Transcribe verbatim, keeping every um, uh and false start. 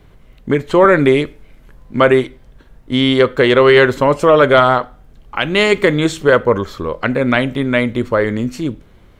మీరు చూడండి, మరి ఈ యొక్క ఇరవై ఏడు సంవత్సరాలుగా అనేక న్యూస్ పేపర్స్లో, అంటే నైన్టీన్ నైంటీ ఫైవ్ నుంచి